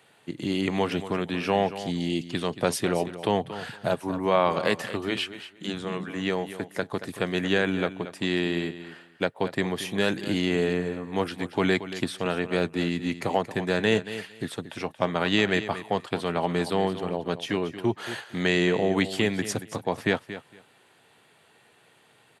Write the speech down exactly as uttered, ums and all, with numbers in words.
Et, et moi, j'ai connu des gens qui, qui ont passé leur temps à vouloir être riches. Ils ont oublié en fait la côté familiale, la côté, la côté émotionnelle. Et euh, moi, j'ai des collègues qui sont arrivés à des, des quarantaines d'années. Ils sont toujours pas mariés, mais par contre, ils ont leur maison, ils ont leur voiture et tout. Mais en week-end, ils savent pas quoi faire.